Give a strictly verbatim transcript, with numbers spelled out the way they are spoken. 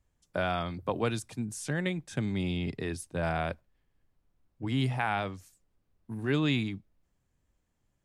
Um, but what is concerning to me is that we have really